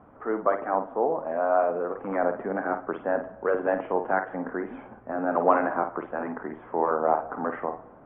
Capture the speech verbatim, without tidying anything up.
approved by council. Uh, they're looking at a two and a half percent residential tax increase and then a one and a half percent increase for uh, commercial